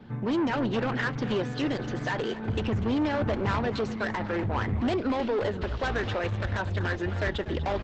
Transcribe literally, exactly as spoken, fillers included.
We know you don't have to be a student to study, because we know that knowledge is for everyone. Mint Mobile is the clever choice for customers in search of the ultimate